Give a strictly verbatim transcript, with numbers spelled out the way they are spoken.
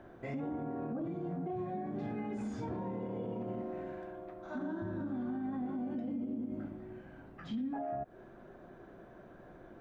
And we better say I do.